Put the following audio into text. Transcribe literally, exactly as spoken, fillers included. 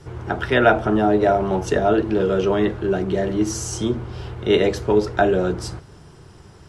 Après la Première Guerre mondiale, il rejoint la Galicie et expose à Lodz.